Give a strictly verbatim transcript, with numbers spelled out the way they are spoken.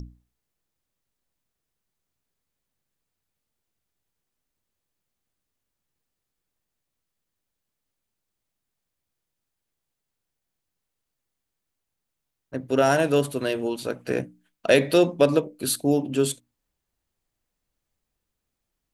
नहीं, पुराने दोस्त तो नहीं भूल सकते। एक तो मतलब स्कूल जो